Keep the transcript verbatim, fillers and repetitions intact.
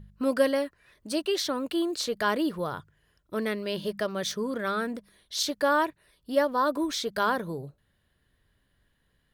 मुग़ल, जेके शौक़ीन शिकारी हुआ, उन्हनि में हिक मशहूरु रांदि शिकारु या वाघु शिकारु हो।